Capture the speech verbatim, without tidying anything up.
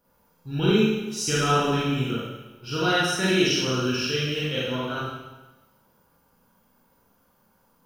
Мы, все народы мира, желаем скорейшего разрешения этого конфликта.